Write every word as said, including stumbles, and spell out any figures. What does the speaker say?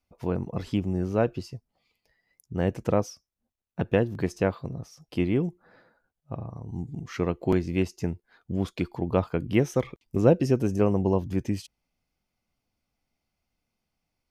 архивные записи. На этот раз опять в гостях у нас Кирилл, широко известен в узких кругах как Гессер. Запись эта сделана была в две тысячи